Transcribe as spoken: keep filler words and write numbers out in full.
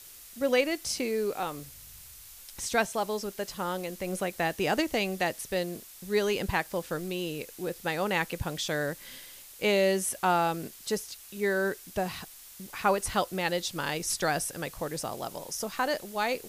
related to um, stress levels with the tongue and things like that, the other thing that's been really impactful for me with my own acupuncture is um, just your the how it's helped manage my stress and my cortisol levels. So how do why